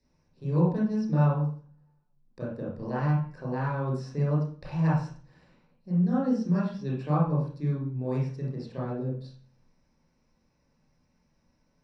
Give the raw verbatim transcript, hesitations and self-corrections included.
He opened his mouth, but the black cloud sailed past, and not as much as a drop of dew moistened his dry lips.